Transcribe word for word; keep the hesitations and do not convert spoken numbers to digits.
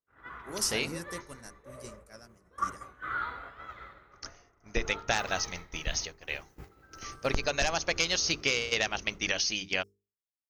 O ¿Sí? salirte con la tuya en cada mentira. Detectar las mentiras, yo creo. Porque cuando era más pequeño sí que era más mentirosillo.